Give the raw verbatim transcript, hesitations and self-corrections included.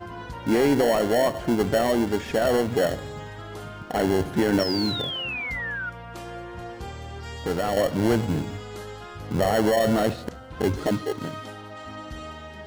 Yea, though I walk through the valley of the shadow of death, I will fear no evil. For thou art with me, thy rod and thy staff, they comfort me.